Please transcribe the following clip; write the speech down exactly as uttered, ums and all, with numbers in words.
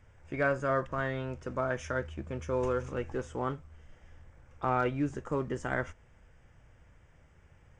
If you guys are planning to buy a SharkCube controller like this one, uh, use the code DESIRE.